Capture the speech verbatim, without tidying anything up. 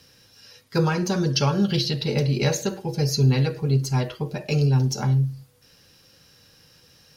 Gemeinsam mit John richtete er die erste professionelle Polizeitruppe Englands ein.